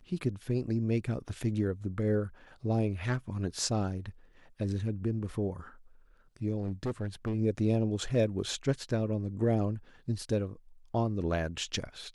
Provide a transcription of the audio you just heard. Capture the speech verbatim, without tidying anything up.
He could faintly make out the figure of the bear lying half on its side, as it had been before, the only difference being that the animal's head was stretched out on the ground instead of on the lad's chest.